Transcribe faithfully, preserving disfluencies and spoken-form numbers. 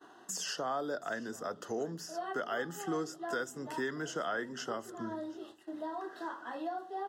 Die Valenzschale eines Atoms beeinflusst dessen chemische Eigenschaften.